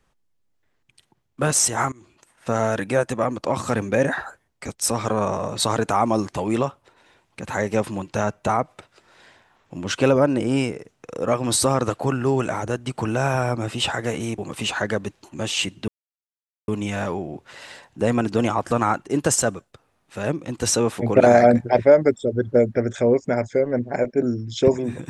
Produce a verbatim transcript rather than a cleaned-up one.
بس يا عم، فرجعت بقى متأخر امبارح. كانت سهرة سهرة عمل طويلة. كانت حاجة كده في منتهى التعب. والمشكلة بقى ان ايه، رغم السهر ده كله والأعداد دي كلها مفيش حاجة ايه ومفيش حاجة بتمشي الدنيا، ودايما الدنيا عطلانة. عد... انت السبب. فاهم؟ انت السبب في انت كل حاجة. انت حرفيا بتخ... انت أنت بتخوفني حرفيا من حياة الشغل.